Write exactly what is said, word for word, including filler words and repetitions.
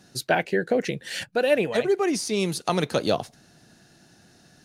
back here coaching. But anyway, everybody seems, I'm going to cut you off.